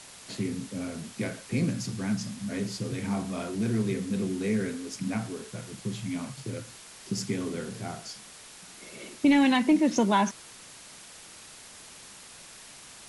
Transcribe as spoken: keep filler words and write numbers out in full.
actually uh, get payments of ransom, right? So they have uh, literally a middle layer in this network that they're pushing out to, to scale their attacks. You know, and I think it's the last